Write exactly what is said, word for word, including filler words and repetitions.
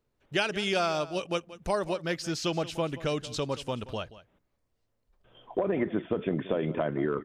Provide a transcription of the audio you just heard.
Got to be uh, what, what part of what makes this so much fun to coach and so much fun to play. Well, I think it's just such an exciting time of year.